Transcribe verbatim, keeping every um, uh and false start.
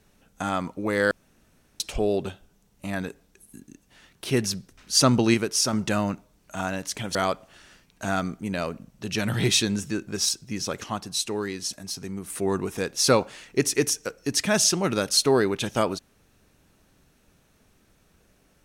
um, where it's told, and kids, some believe it, some don't, uh, and it's kind of about, um, you know, the generations, the, this these like haunted stories, and so they move forward with it. So it's it's it's kind of similar to that story, which I thought was